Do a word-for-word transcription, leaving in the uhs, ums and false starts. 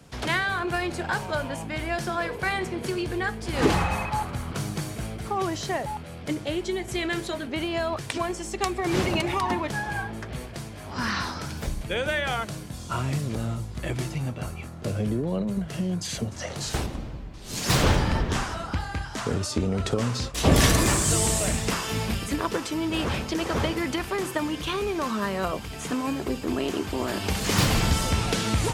Now I'm going to upload this video so all your friends can see what you've been up to. Holy shit. An agent at C M M sold a video, wants us to come for a meeting in Hollywood. Wow. There they are. I love everything about you, but I do want to enhance some things. Ready to see your new toys? It's an opportunity to make a bigger difference than we can in Ohio. It's the moment we've been waiting for.